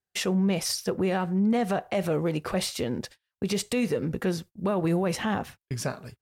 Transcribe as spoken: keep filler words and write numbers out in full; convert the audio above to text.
myths that we have never, ever really questioned. We just do them because, well, we always have. Exactly.